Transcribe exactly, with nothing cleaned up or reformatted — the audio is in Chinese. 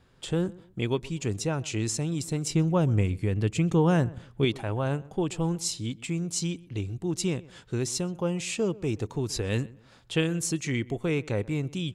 称美国批准价值三亿三千万美元的军购案，为台湾扩充其军机零部件和相关设备的库存。称此举不会改变地